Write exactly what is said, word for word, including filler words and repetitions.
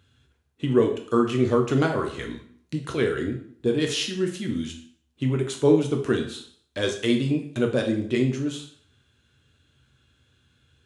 He wrote urging her to marry him, declaring that if she refused, he would expose the prince as aiding and abetting dangerous